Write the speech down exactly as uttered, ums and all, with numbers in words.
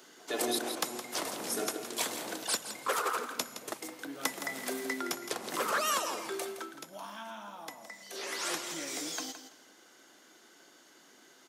Wow! Okay.